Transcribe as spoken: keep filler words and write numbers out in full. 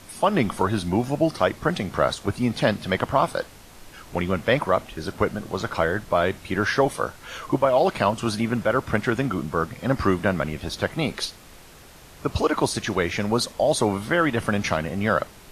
funding for his movable type printing press with the intent to make a profit. When he went bankrupt, his equipment was acquired by Peter Schoeffer, who by all accounts was an even better printer than Gutenberg and improved on many of his techniques. The political situation was also very different in China and Europe.